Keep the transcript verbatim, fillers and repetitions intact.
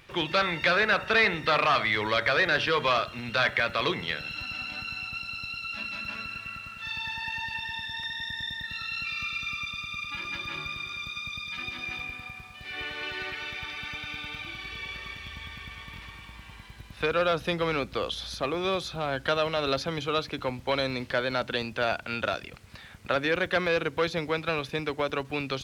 Escoltant Cadena trenta Ràdio, la cadena jove de Catalunya. Cero horas cinco minutos. Saludos a cada una de las emisoras que componen Cadena treinta Radio. Radio R K M de Ripoll se encuentra en los ciento cuatro punto